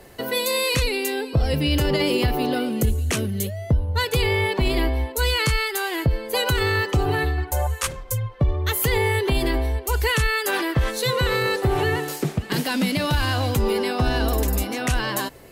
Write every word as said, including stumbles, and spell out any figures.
Feel, boy, if you know that I feel lonely, lonely. But yeah, me that, boy, I know that. Say my kuma, I say me that, what kind of that? She my kuma, I'm coming away.